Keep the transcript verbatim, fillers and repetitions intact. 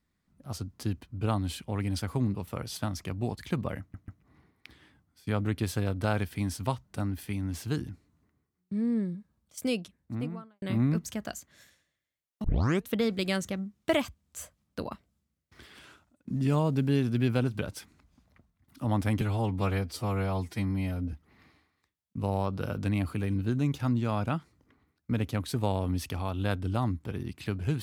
alltså typ branschorganisation då för svenska båtklubbar. Så jag brukar säga där det finns vatten finns vi. Mm. Snygg. Snygg mm. one-liner. Mm. Uppskattas. För dig blir ganska brett då. Ja, det blir, det blir väldigt brett. Om man tänker hållbarhet så har det alltid med vad den enskilda individen kan göra. Men det kan också vara om vi ska ha L E D-lampor i klubbhus